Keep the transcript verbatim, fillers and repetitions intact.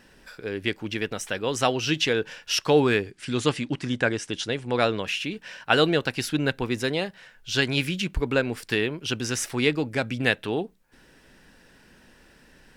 wieku dziewiętnastego, założyciel szkoły filozofii utylitarystycznej w moralności, ale on miał takie słynne powiedzenie, że nie widzi problemu w tym, żeby ze swojego gabinetu